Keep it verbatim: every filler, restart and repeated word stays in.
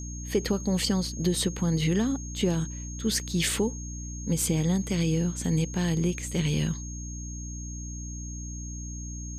Fais-toi confiance de ce point de vue-là. Tu as tout ce qu'il faut, mais c'est à l'intérieur, ça n'est pas à l'extérieur.